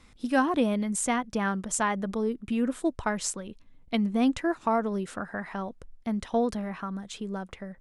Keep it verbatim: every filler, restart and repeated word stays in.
He got in and sat down beside the beautiful Parsley and thanked her heartily for her help and told her how much he loved her.